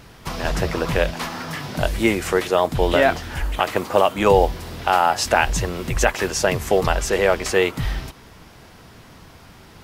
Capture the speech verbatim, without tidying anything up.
Now take a look at uh, you, for example, and yeah. I can pull up your uh, stats in exactly the same format. So here I can see